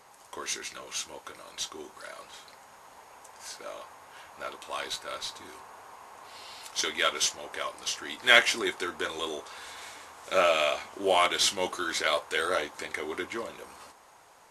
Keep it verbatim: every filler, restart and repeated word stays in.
Of course, there's no smoking on school grounds, so that applies to us too. So you got to smoke out in the street. And actually, if there'd been a little uh, wad of smokers out there, I think I would have joined them.